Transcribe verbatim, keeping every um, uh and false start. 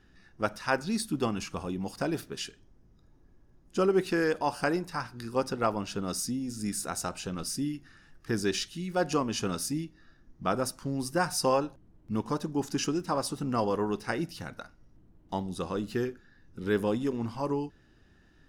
و تدریس تو دانشگاه‌های مختلف بشه. جالبه که آخرین تحقیقات روانشناسی، زیست عصب شناسی، پزشکی و جامعه شناسی بعد از پانزده سال نکات گفته شده توسط ناوارو رو تایید کردن. آموزه هایی که روایی اونها رو